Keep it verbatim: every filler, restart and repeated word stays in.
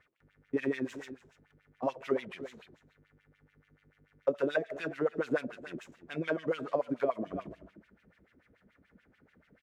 It is outrageous that elected representatives and members of the government